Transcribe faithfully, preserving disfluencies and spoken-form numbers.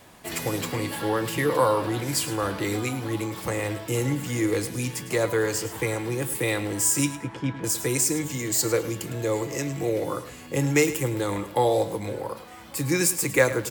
twenty twenty-four, and here are our readings from our daily reading plan in view as we together as a family of families seek to keep his face in view so that we can know him more and make him known all the more. To do this together